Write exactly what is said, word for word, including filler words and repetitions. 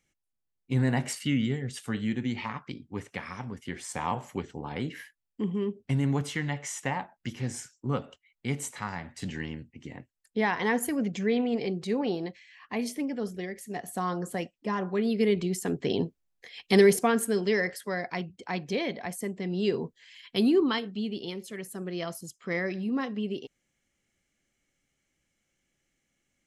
in the next few years for you to be happy with God, with yourself, with life. Mm-hmm. And then what's your next step? Because look, it's time to dream again. Yeah. And I would say with dreaming and doing, I just think of those lyrics in that song. It's like, God, when are you going to do something? And the response in the lyrics were, I, I did, I sent them you. And you might be the answer to somebody else's prayer. You might be the